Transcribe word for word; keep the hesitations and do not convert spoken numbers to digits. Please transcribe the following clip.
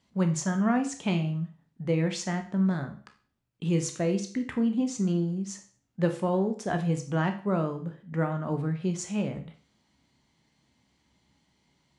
When sunrise came, there sat the monk, his face between his knees, the folds of his black robe drawn over his head.